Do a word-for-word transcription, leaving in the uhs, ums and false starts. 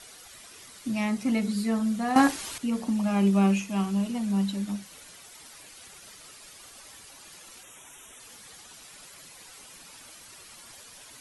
Yani televizyonda yokum galiba şu an, öyle mi acaba?